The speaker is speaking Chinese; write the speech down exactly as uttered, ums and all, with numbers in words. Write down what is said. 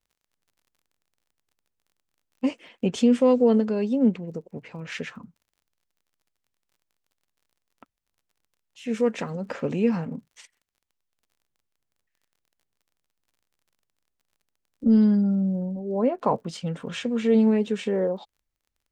哎，你听说过那个印度的股票市场？据说涨得可厉害了。嗯，我也搞不清楚，是不是因为就是